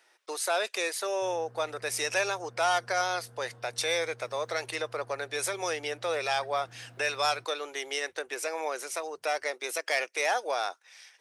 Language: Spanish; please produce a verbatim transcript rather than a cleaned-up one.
Tú sabes que eso, cuando te sientas en las butacas, pues está chévere, está todo tranquilo, pero cuando empieza el movimiento del agua, del barco, el hundimiento, empiezan a moverse esas butacas, empieza a caerte agua.